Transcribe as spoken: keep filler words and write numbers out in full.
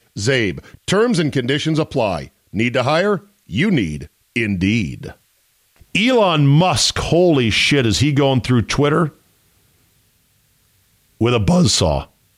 ZABE. Terms and conditions apply. Need to hire? You need Indeed. Elon Musk, holy shit, is he going through Twitter with a buzzsaw?